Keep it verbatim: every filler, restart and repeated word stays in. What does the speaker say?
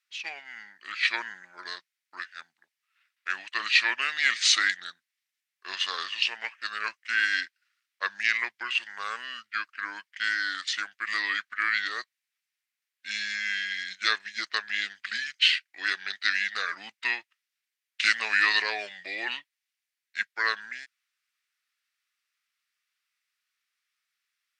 son el shonen, ¿verdad? Por ejemplo. Me gusta el shonen y el seinen. O sea, esos son los géneros que a mí en lo personal yo creo que siempre le doy prioridad. Y ya vi ya también Bleach, obviamente vi Naruto, ¿quién no vio Dragon Ball? Y para mí